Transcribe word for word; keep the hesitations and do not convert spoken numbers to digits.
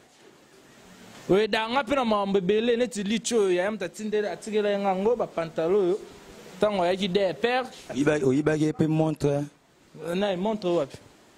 We danga pena mambebele neti licho ya mta tindela atigela ngango ba pantalon tango ya ki de père. Iba oyiba ge pe montre. Na montre wapi.